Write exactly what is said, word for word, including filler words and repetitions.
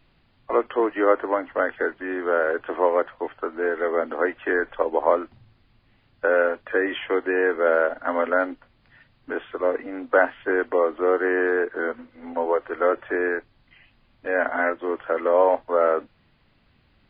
حالا توجیهات بانک مرکزی و اتفاقات افتاده، روندهایی که تا به حال طی شده و عملاً به اصطلاح این بحث بازار مبادلات ارز و طلا و